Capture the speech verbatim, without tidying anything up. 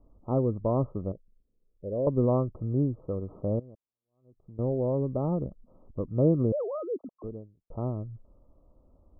I was boss of it. It all belonged to me, so to say. I wanted to know all about it, but mainly I wanted to put in the time.